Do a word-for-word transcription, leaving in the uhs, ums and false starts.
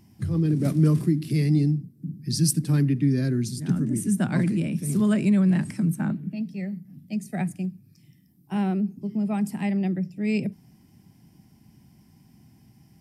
Comment about Mill Creek Canyon. Is this the time to do that, or is this no, different? This meeting? Is the R D A, okay, so we'll let you know when that comes up. Thank you. Thanks for asking. Um, we'll move on to item number three.